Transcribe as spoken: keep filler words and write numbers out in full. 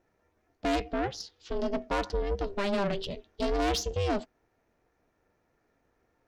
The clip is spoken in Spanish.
Papers from the Department of Biology, University of